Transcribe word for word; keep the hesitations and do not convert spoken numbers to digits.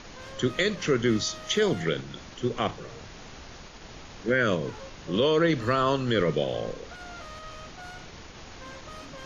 to introduce children to opera. Well, Laurie Brown Mirabal.